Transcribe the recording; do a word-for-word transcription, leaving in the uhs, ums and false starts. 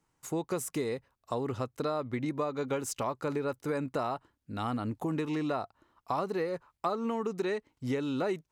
ಫೋಕಸ್ಗೆ ಅವ್ರ್ ಹತ್ರ ಬಿಡಿಭಾಗಗಳ್ ಸ್ಟಾಕಲ್ಲಿರತ್ವೆ ಅಂತ ನಾನ್ ಅನ್ಕೊಂಡಿರ್ಲಿಲ್ಲ, ಆದ್ರೆ ಅಲ್ಲ್ ನೋಡುದ್ರೆ ಎಲ್ಲ ಇತ್ತು.